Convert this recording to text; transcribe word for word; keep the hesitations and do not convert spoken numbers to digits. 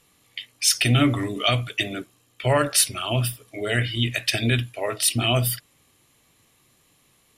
Skinner grew up in Portsmouth, where he attended Portsmouth